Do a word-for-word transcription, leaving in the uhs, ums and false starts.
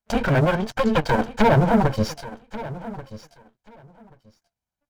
T comme un ermite prédicateur. T la nouvelle baptiste.